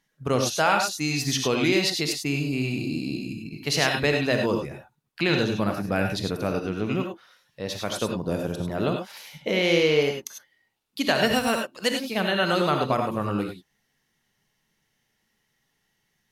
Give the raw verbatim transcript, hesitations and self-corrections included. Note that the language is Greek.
μπροστά στις δυσκολίες και, στη... και σε ανυπέρβλητα εμπόδια. Κλείνοντας λοιπόν αυτή την παρένθεση για το Στράτο Τζορτζόγλου, ε, σε ευχαριστώ που μου το έφερε στο μυαλό. Ε, κοίτα, δεν, θα, θα, δεν έχει κανένα νόημα να το πάρουμε χρονολογικά.